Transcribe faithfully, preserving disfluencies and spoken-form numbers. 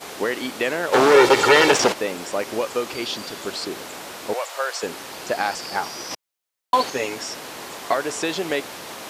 where to eat dinner, or the grandest of things, like what vocation to pursue, or what person to ask out. All things, our decision make